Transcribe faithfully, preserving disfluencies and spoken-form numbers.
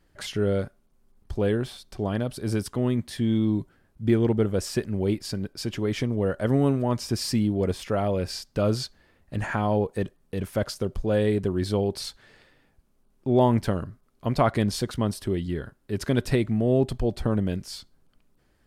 extra players to lineups is it's going to be a little bit of a sit and wait situation where everyone wants to see what Astralis does and how it, it affects their play, the results long term. I'm talking six months to a year. It's going to take multiple tournaments